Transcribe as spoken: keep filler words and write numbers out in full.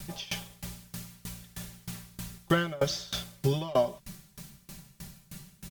which grant us love.